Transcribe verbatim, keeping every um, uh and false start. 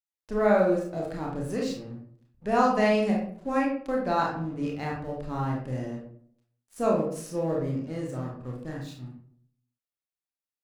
throes of composition, Belvane had quite forgotten the apple pie bed. So absorbing is our profession.